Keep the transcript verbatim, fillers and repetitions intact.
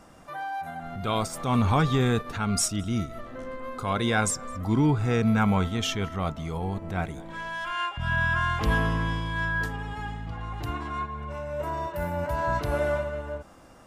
داستان‌های تمثیلی، کاری از گروه نمایش رادیو دری.